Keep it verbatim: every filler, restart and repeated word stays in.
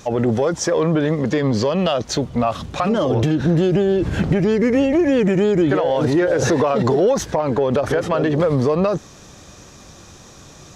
Aber du wolltest ja unbedingt mit dem Sonderzug nach Pankow. Genau, hier ist sogar Groß-Pankow und da fährt man nicht mit dem Sonderzug.